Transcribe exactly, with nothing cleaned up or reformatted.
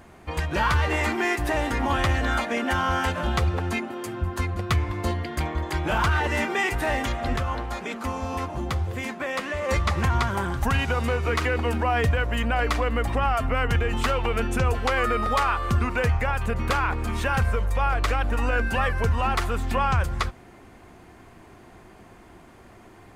Ladi miten moyena binaga. Ladi miten don't be cool. Freedom is a given right. Every night women cry, bury their children until when and why do they got to die? Shots and fire, got to live life with lots of strides.